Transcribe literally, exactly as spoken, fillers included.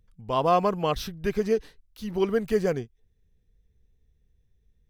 বাবা আমার মার্কশিট দেখে যে কি বলবেন কে জানে!